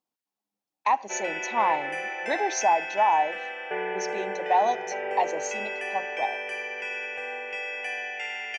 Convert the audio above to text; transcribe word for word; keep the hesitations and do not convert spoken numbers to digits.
At the same time, Riverside Drive was being developed as a scenic parkway.